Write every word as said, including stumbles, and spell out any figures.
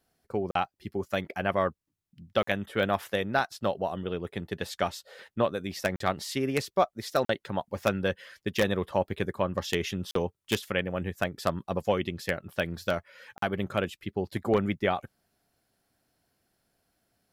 that people think I never dug into enough, then that's not what I'm really looking to discuss. Not that these things aren't serious, but they still might come up within the, the general topic of the conversation. So just for anyone who thinks I'm, I'm avoiding certain things there, I would encourage people to go and read the article